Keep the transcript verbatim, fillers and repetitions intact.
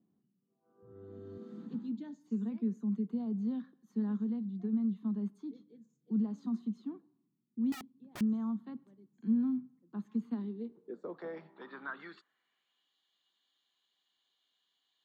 C'est vrai que s'entêter à dire « cela relève du domaine du fantastique » ou de la science-fiction, oui, mais en fait, non, parce que c'est arrivé.